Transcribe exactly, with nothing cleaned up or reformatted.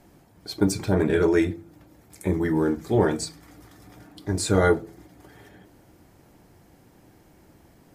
spent some time in Italy, and we were in Florence, and so I